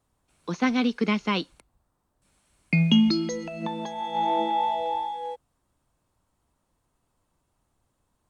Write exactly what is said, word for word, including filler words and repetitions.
お下がりください。